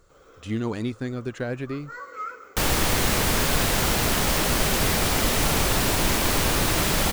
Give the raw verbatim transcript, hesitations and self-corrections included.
Do you know anything of the tragedy?